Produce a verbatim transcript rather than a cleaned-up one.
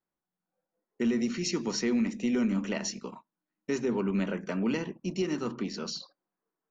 El edificio posee un estilo neoclásico, es de volumen rectangular y tiene dos pisos.